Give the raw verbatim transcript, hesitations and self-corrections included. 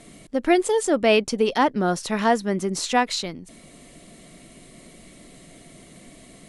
The princess obeyed to the utmost her husband's instructions.